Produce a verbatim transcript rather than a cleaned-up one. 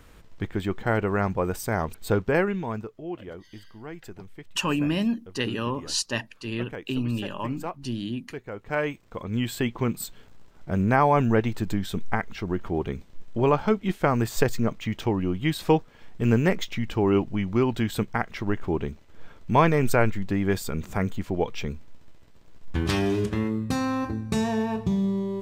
because you're carried around by the sound. So bear in mind that audio is greater than fifty percent Toimen deo stepdir okay, so union dig. Click OK, got a new sequence, and now I'm ready to do some actual recording. Well, I hope you found this setting up tutorial useful. In the next tutorial we will do some actual recording. My name's Andrew Devis and thank you for watching.